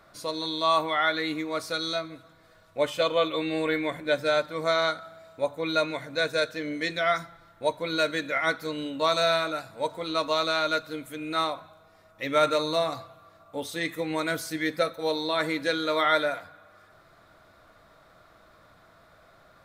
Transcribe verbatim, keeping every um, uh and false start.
صلى الله عليه وسلم وشر الأمور محدثاتها وكل محدثة بدعة وكل بدعة ضلالة وكل ضلالة في النار. عباد الله، أوصيكم ونفسي بتقوى الله جل وعلا.